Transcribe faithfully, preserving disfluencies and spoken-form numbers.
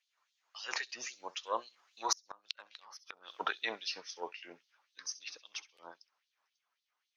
Alte Dieselmotoren musste man mit einem Gasbrenner oder Ähnlichem vorglühen, wenn sie nicht ansprachen.